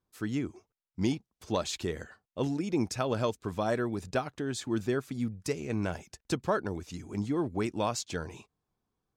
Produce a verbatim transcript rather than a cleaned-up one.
For you, meet PlushCare, a leading telehealth provider with doctors who are there for you day and night to partner with you in your weight loss journey.